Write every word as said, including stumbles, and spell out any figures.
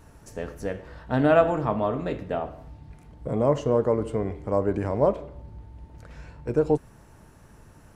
ստեղծել։ Հնարավոր համարում եք դա։ Լավ, շնորհակալություն հրավերի համար։ Եթե